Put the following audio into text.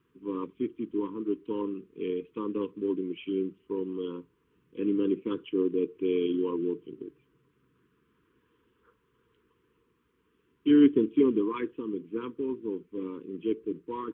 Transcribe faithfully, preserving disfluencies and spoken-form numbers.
uh, fifty to one hundred ton uh, standard molding machines from uh, any manufacturer that uh, you are working with. Here you can see on the right some examples of uh, injected parts.